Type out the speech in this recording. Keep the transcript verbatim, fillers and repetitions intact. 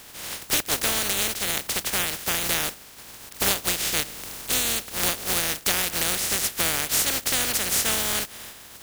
people go on the internet to try and find out what we should eat, what were diagnoses for our symptoms, and so on.